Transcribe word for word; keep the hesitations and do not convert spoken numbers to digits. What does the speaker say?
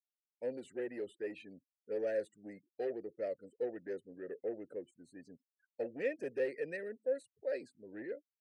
on this radio station the last week over the Falcons, over Desmond Ridder, over Coach of the Season. A win today, and they're in first place, Maria.